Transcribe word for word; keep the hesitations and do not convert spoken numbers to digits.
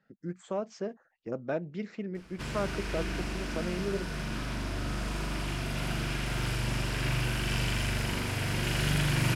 üç saatse ya ben bir filmin üç saatlik dakikasını sana inanırım.